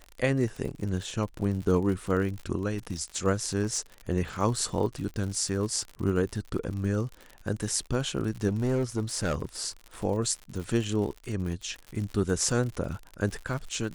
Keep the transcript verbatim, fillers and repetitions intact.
anything in a shop window referring to ladies' dresses, any household utensils related to a meal, and especially the meals themselves, forced the visual image into the center and captured